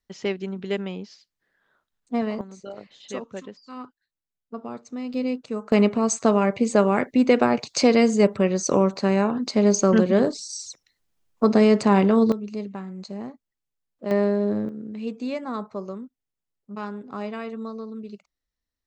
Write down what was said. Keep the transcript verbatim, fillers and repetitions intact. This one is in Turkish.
Ne sevdiğini bilemeyiz. O Evet, konuda şey çok çok yaparız. da abartmaya gerek yok. Hani pasta var, pizza var. Bir de belki çerez yaparız ortaya. Çerez Hı hı. alırız. O da yeterli olabilir bence. Ee, hediye ne yapalım? Ben ayrı ayrı mı alalım birlikte?